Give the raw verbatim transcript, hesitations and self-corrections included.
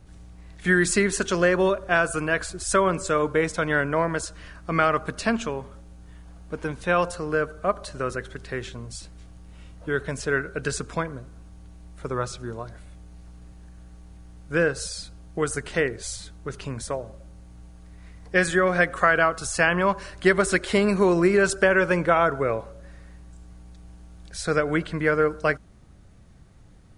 If you receive such a label as the next so-and-so based on your enormous amount of potential, but then fail to live up to those expectations, you are considered a disappointment for the rest of your life. This was the case with King Saul. Israel had cried out to Samuel, "Give us a king who will lead us better than God will, so that we can be other like